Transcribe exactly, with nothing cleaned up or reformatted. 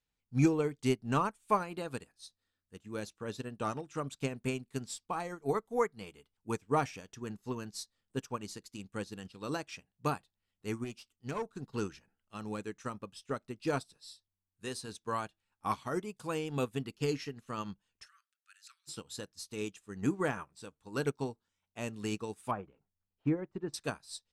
Mueller did not find evidence that U S President Donald Trump's campaign conspired or coordinated with Russia to influence the twenty sixteen presidential election, but they reached no conclusion on whether Trump obstructed justice. This has brought a hearty claim of vindication from Trump, but has also set the stage for new rounds of political and legal fighting. Here to discuss